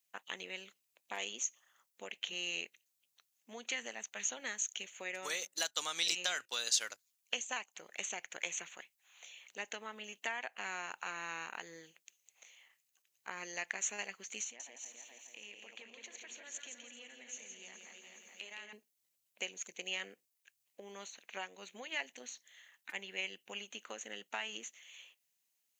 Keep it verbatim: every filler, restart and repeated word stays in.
a nivel país, porque muchas de las personas que fueron... Fue la toma militar, eh, puede ser. Exacto, exacto, esa fue. La toma militar a, a, al, a la Casa de la Justicia, eh, porque muchas personas que murieron ese día eran de los que tenían unos rangos muy altos a nivel políticos en el país,